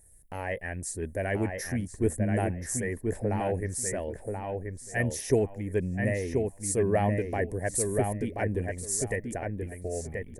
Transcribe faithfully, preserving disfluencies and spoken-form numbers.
I answered that I would I treat with none save with Lao himself, himself, and shortly the knave, surrounded by perhaps fifty underlings, stepped out before me.